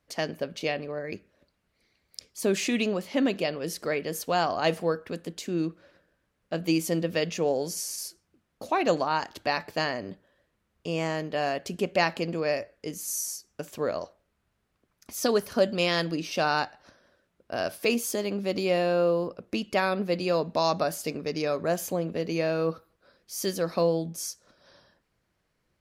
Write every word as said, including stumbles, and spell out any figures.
tenth of January. So shooting with him again was great as well. I've worked with the two of these individuals quite a lot back then. And uh, to get back into it is a thrill. So with Hoodman, we shot a face-sitting video, a beat-down video, a ball-busting video, wrestling video, scissor holds.